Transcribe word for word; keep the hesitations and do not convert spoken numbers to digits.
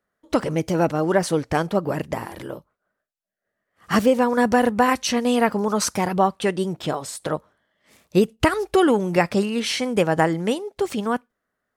che metteva paura soltanto a guardarlo. Aveva una barbaccia nera come uno scarabocchio d'inchiostro e tanto lunga che gli scendeva dal mento fino a